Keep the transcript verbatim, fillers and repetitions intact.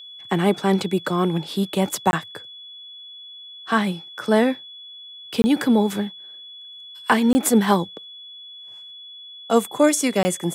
and I plan to be gone when he gets back. Hi, Claire? Can you come over? I need some help. Of course you guys can